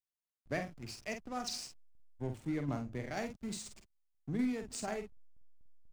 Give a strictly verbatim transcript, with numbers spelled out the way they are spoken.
Wert ist etwas, wofür man bereit ist, Mühe, Zeit